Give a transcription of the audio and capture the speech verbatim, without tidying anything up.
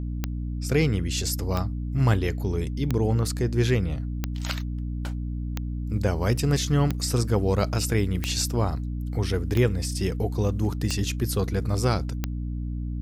строение вещества, молекулы и броуновское движение. Давайте начнем с разговора о строении вещества. Уже в древности, около двух тысяч пятисот лет назад,